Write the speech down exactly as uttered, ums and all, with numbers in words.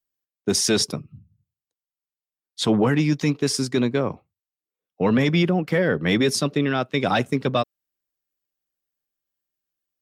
the system. So where do you think this is going to go? Or maybe you don't care. Maybe it's something you're not thinking. I think about